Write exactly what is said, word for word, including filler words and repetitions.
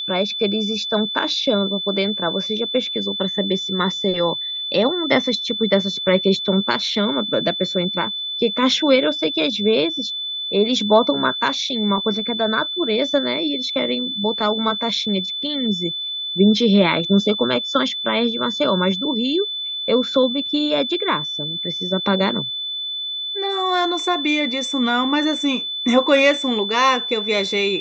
praias que eles estão taxando para poder entrar. Você já pesquisou para saber se Maceió é um desses tipos dessas praias que eles estão taxando da da pessoa entrar? Porque cachoeira eu sei que às vezes eles botam uma taxinha, uma coisa que é da natureza, né? E eles querem botar alguma taxinha de quinze, vinte reais. Não sei como é que são as praias de Maceió, mas do Rio eu soube que é de graça, não precisa pagar, não. Não, eu não sabia disso não, mas assim, eu conheço um lugar que eu viajei